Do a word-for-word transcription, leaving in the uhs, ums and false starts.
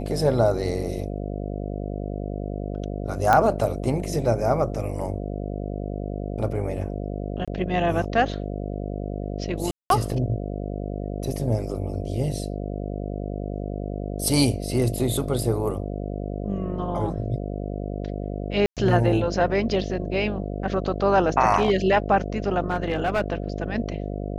que ser la de... La de Avatar, tiene que ser la de Avatar o no. La primera. ¿La primera Avatar? ¿Seguro? Sí, se estrenó, se estrenó en el dos mil diez. Sí, sí, estoy súper seguro. No. Es la no. de los Avengers Endgame. Ha roto todas las taquillas. Ah. Le ha partido la madre al Avatar, justamente.